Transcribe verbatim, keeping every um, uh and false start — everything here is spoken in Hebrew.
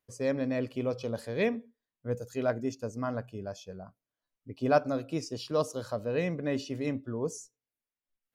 תסיים לנהל קהילות של אחרים, ותתחיל להקדיש את הזמן לקהילה שלה. בקהילת נרקיס יש שלושה עשר חברים, בני שבעים פלוס,